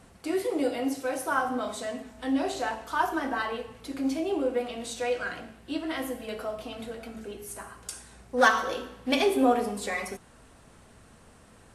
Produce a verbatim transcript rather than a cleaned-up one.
Due to Newton's first law of motion, inertia caused my body to continue moving in a straight line, even as the vehicle came to a complete stop. Luckily, Mitten's motor's insurance was